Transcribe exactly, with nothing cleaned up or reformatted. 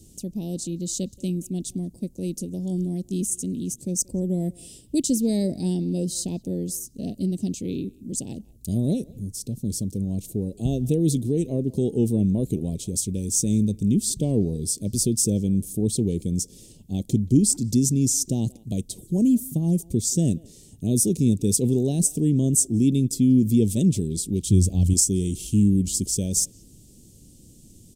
topology to ship things much more quickly to the whole Northeast and East Coast corridor, which is where um, most shoppers uh, in the country reside. All right. That's definitely something to watch for. Uh, there was a great article over on Market Watch yesterday saying that the new Star Wars, Episode seven, Force Awakens, uh, could boost Disney's stock by twenty-five percent. And I was looking at this over the last three months leading to The Avengers, which is obviously a huge success.